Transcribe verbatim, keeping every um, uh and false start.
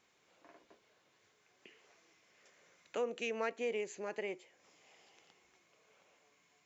тонкие материи смотреть